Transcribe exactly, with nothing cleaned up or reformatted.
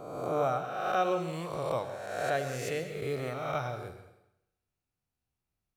औवा तालमनि घटक जाय मोनसे भेरिएन्ट बाहागो।